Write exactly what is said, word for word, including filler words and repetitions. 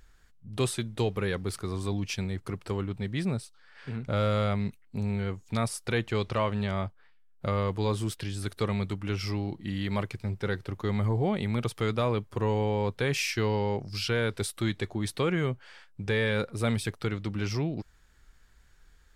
досить добре, я би сказав, залучений в криптовалютний бізнес. Mm-hmm. Е, в нас третього травня е, була зустріч з акторами дубляжу і маркетинг-директоркою Мегого, і ми розповідали про те, що вже тестують таку історію, де замість акторів дубляжу